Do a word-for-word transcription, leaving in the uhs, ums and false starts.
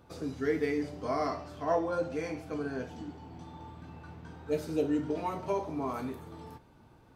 And Dre Days box. Hardware Games coming at you. This is a reborn Pokemon.